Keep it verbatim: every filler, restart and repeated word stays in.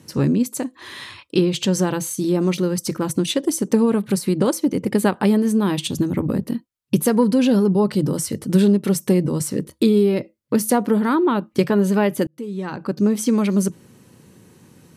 своє місце, і що зараз є можливості класно вчитися, ти говорив про свій досвід, і ти казав, а я не знаю, що з ним робити. І це був дуже глибокий досвід, дуже непростий досвід. І ось ця програма, яка називається «Ти як?», от ми всі можемо